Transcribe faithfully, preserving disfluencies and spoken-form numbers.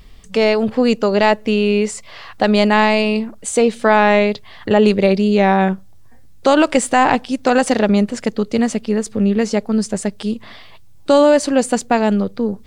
que un juguito gratis. También hay Safe Ride, la librería. Todo lo que está aquí, todas las herramientas que tú tienes aquí disponibles ya cuando estás aquí, todo eso lo estás pagando tú.